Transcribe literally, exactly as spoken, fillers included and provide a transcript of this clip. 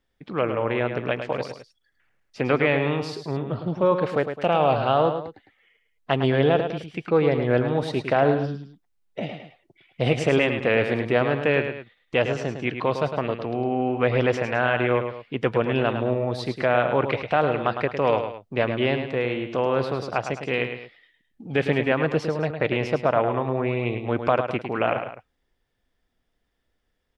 título, el Ori and the Blind Forest. Siento que es un, un juego que fue trabajado a nivel artístico y a nivel musical. eh, Es excelente, definitivamente te hace sentir cosas cuando tú ves el escenario y te ponen la música orquestal, más que todo, de ambiente y todo eso hace que definitivamente sea una experiencia para uno muy, muy particular.